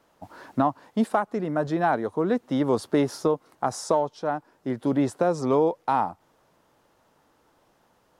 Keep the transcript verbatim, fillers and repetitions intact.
No? Infatti l'immaginario collettivo spesso associa il turista slow a